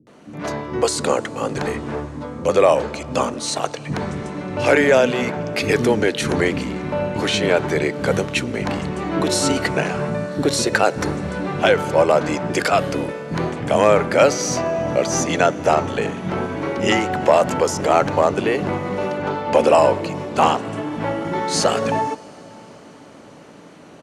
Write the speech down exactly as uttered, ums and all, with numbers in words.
बस गांठ बांध ले, बदलाव की तान साध ले। हरियाली खेतों में झूमेगी, खुशियां तेरे कदम चूमेगी। कुछ सीख नया, कुछ सिखा तू, है फौलादी दिखा तू। कमर कस और सीना तान ले, एक बात बस गांठ बांध ले, बदलाव की तान साध ले।